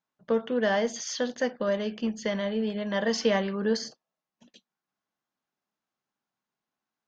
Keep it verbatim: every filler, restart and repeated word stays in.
Portura ez sartzeko eraikitzen ari diren harresiari buruz.